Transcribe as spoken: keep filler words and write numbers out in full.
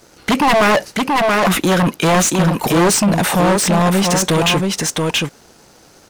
Blicken wir mal, blicken wir mal auf Ihren ersten, Ihren großen Erfolg, glaube ich, das deutsche, das deutsche